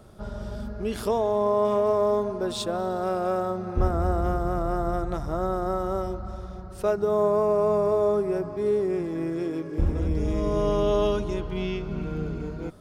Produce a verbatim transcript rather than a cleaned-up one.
میخوام بشم من هم فدای بی